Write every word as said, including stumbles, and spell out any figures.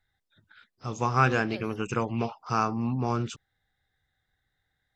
अब वहां जाने का मैं सोच रहा हूँ। मौ- हाँ, मॉनसून